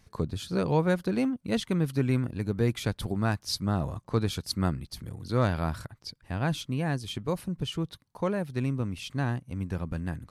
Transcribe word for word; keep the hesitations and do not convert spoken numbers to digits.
קודש. זה רוב ההבדלים. יש גם הבדלים לגבי כשהתרומה עצמה או הקודש עצמם נטמעו. זו הערה אחת. הערה השנייה זה שבאופן פשוט כל ההבדלים במשנה הם מדרבנן.